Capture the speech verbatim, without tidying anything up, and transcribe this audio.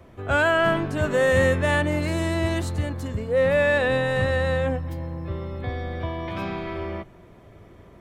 until they vanished into the air.